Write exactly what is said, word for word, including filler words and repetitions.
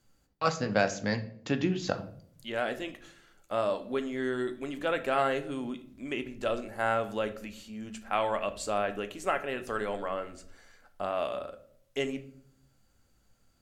cost investment to do so. Yeah, I think uh, when you're when you've got a guy who maybe doesn't have like the huge power upside, like he's not going to hit thirty home runs, uh, and he